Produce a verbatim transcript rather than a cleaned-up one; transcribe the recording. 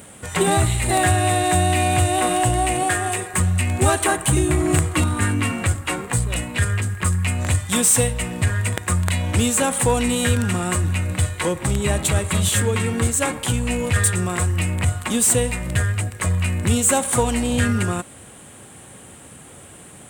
Yeah, what a cute man. You say, me's a funny man, but me I try to show you me's a cute man. You say, me's a funny man.